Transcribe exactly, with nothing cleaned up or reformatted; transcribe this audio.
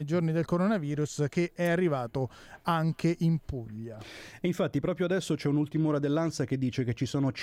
I giorni del coronavirus, che è arrivato anche in Puglia. E infatti proprio adesso c'è un'ultima ora dell'ANSA che dice che ci sono